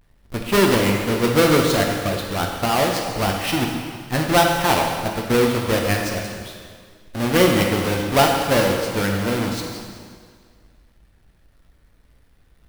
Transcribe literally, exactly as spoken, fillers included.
Mature days, the Wagogo sacrificed black fowls, black sheep, and black cattle at the graves of their ancestors, and the rainmaker wears black clothes during rainy season.